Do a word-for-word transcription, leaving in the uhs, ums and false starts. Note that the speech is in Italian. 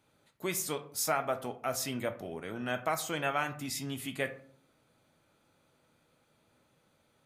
questo sabato a Singapore. Un passo in avanti significativo